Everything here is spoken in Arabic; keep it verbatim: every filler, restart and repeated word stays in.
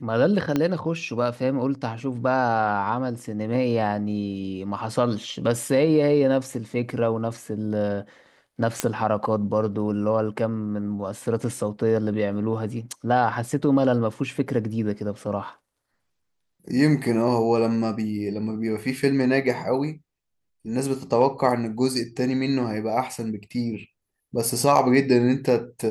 ما ده اللي خلاني اخش بقى، فاهم؟ قلت هشوف بقى عمل سينمائي يعني ما حصلش، بس هي هي نفس الفكرة ونفس ال نفس الحركات برضو، اللي هو الكم من المؤثرات الصوتية اللي بيعملوها دي. لا، حسيته ملل، ما فيهوش فكرة جديدة كده بصراحة. يمكن اه هو لما بي لما بيبقى فيه فيلم ناجح قوي، الناس بتتوقع ان الجزء التاني منه هيبقى احسن بكتير. بس صعب جدا ان انت